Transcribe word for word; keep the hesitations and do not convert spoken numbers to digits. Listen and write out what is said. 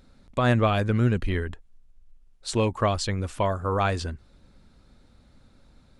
By and by the moon appeared, slow crossing the far horizon.